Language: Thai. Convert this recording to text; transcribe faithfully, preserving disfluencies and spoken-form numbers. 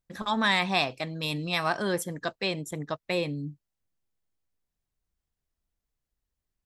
เข้ามาแห่กันเม้นต์เนี่ยว่าเออฉันก็เป็นฉันก็เป็น